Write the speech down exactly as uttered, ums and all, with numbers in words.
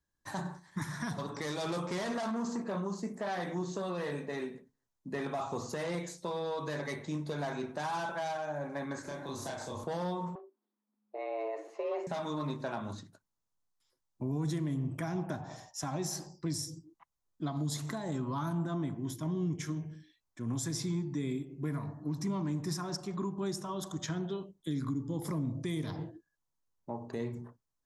Porque lo, lo que es la música, música, el uso del, del, del bajo sexto, del requinto en la guitarra, me mezclar con saxofón. Eh, sí, está muy bonita la música. Oye, me encanta. Sabes, pues la música de banda me gusta mucho. Yo no sé si de, bueno, últimamente, ¿sabes qué grupo he estado escuchando? El grupo Frontera. Ok.